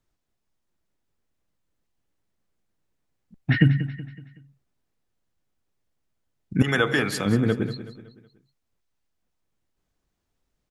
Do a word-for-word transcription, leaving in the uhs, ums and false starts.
Ni me lo pienso, ni me lo pienso.